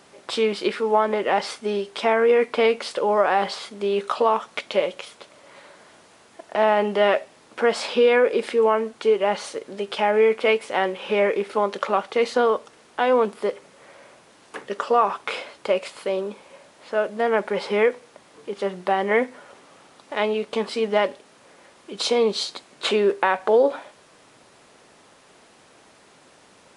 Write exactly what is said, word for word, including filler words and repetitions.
choose if you want it as the carrier text or as the clock text, and uh, press here if you want it as the carrier text and here if you want the clock text. So I want the the clock text thing, so then I press here, it says banner, and you can see that it changed to Apple.